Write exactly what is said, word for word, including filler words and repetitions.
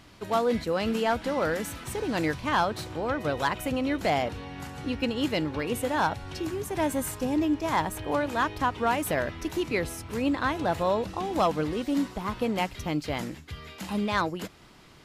while enjoying the outdoors, sitting on your couch, or relaxing in your bed. You can even raise it up to use it as a standing desk or laptop riser to keep your screen eye level, all while relieving back and neck tension. And now we